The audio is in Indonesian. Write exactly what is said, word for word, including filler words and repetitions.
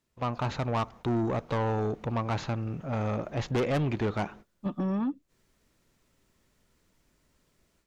pemangkasan waktu atau pemangkasan uh, S D M gitu ya Kak? Mm-hmm.